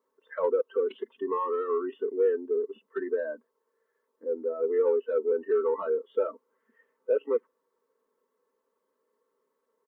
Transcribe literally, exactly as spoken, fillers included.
held up to our sixty mile an hour recent wind, and it was pretty bad. And uh, we always have wind here in Ohio. So that's my